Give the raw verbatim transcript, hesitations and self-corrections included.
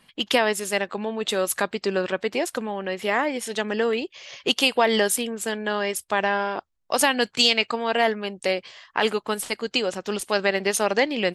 y que a veces eran como muchos capítulos repetidos, como uno decía, ay, eso ya me lo vi, y que igual Los Simpson no es para, o sea, no tiene como realmente algo consecutivo, o sea, tú los puedes ver en desorden y lo